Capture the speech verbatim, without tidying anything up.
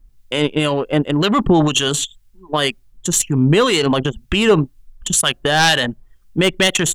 and you know, and, and Liverpool would just like just humiliate him, like just beat him just like that, and make Manchester